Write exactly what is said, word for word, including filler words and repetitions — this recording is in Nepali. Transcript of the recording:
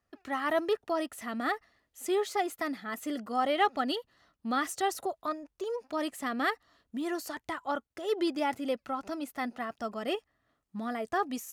प्रारम्भिक परीक्षामा शीर्ष स्थान हासिल गरेर पनि मास्टर्सको अन्तिम परीक्षामा मेरो सट्टा अर्कै विद्यार्थीले प्रथम स्थान प्राप्त गरे। मलाई त विस्मै लाग्यो।